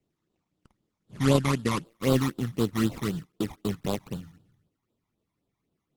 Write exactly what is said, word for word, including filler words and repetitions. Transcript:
We know that early intervention is important.